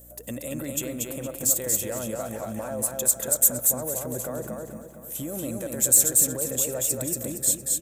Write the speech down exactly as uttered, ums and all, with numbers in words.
An angry Jamie came up the stairs yelling about how Miles had just cut some flowers from the garden, fuming that there's a certain way that she likes to do things.